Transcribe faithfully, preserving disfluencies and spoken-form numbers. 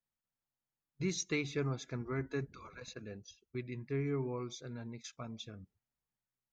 This station was converted to a residence, with interior walls and an expansion.